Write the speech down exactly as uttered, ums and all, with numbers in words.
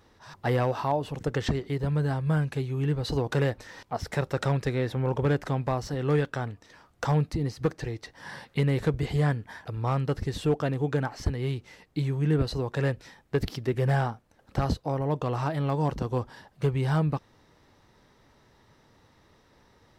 ayaa waxaa u suurta gashay ciidamada ammaanka iyo weliba sidoo kale askarta countiga ee ismaamul goboleedka Mombasa ee loo yaqaan County Inspectorate inay ka bixiyaan dhammaan dadkii suuqani ku ganacsanayay iyo weliba sidoo kale dadkii deganaa, taas oo looga golaha in laga hortago gabi ahaanba